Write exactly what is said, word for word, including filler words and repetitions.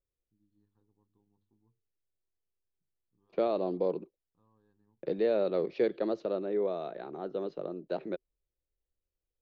دي حاجة برضو مطلوبة الواحد. فعلا برضه. اه يعني ممكن اللي هي لو شركة مثلا، ايوه يعني عايزة مثلا تحمل